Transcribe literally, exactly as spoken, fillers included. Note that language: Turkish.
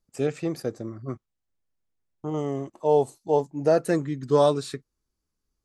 Te film seti mi? Hı. Hı, of of zaten gü- doğal ışık.